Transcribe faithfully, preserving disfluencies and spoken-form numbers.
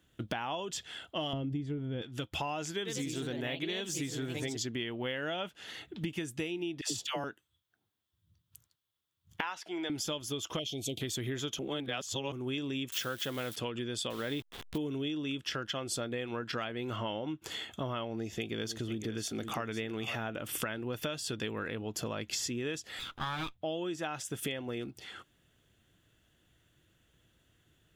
about. Um, these are the, the positives. These, these are the, the negatives. negatives. These, these are the things, things to be aware of, because they need to start asking themselves those questions. Okay, so here's what to one down. So when we leave church, I might have told you this already, but when we leave church on Sunday and we're driving home, oh, I only think of this because we did this in the car today and we had a friend with us, so they were able to like see this. I always ask the family,